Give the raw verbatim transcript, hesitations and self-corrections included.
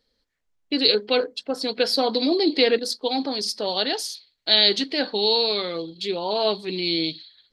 E, por- tipo assim, o pessoal do mundo inteiro, eles contam histórias é, de terror, de OVNI,